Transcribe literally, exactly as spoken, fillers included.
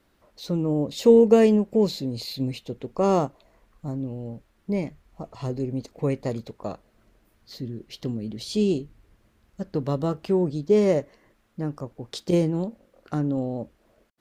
その障害のコースに進む人とか、あのね、ハハードル見て越えたりとかする人もいるし、あと馬場競技でなんかこう規定の、あの